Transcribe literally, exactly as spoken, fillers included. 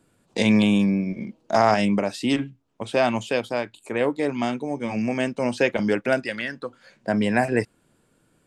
en, en, ah, en Brasil. O sea, no sé, o sea, creo que el man como que en un momento, no sé, cambió el planteamiento. También las